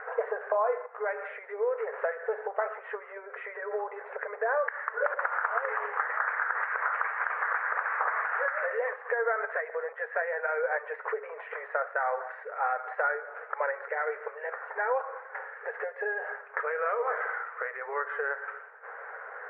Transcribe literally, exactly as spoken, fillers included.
Yes, at five, great studio audience. So first of all, thank you to you, studio audience, for coming down. Let's go around the table and just say hello and just quickly introduce ourselves. Um, so, my name's Gary from Leamington Hour. Let's go to Claylow, Radio Warwickshire.